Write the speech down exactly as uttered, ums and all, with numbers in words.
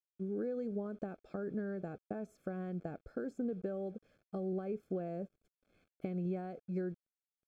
really want that partner, that best friend, that person to build a life with, and yet you're